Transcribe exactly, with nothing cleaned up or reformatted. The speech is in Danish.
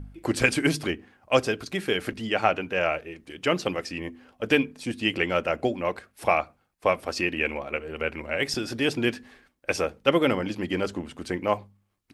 kunne tage til Østrig og tage på skiferie, fordi jeg har den der øh, Johnson-vaccine, og den synes de ikke længere, der er god nok fra, fra, fra sjette januar, eller hvad det nu er, ikke? Så, så det er sådan lidt, altså, der begynder man ligesom igen at skulle, skulle tænke, nå,